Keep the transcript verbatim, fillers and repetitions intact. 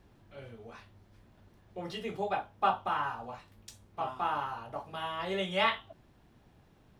เออว่ะผมคิดถึงพวกแบบป่าป่าว่ะป่าป่าดอกไม้อะไรเงี้ย